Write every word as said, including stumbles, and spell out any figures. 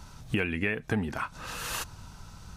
열리게 됩니다.